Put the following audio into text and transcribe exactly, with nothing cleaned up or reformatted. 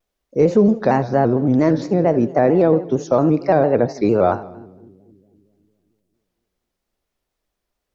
És un cas de dominància hereditària autosòmica agressiva.